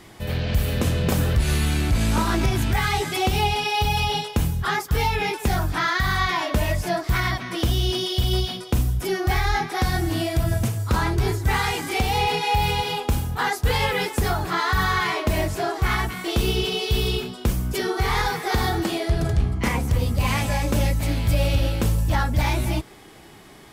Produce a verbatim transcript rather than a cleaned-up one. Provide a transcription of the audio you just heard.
On this bright day, our spirits so high, we're so happy to welcome you. On this bright day, our spirits so high, we're so happy to welcome you. As we gather here today, your blessing.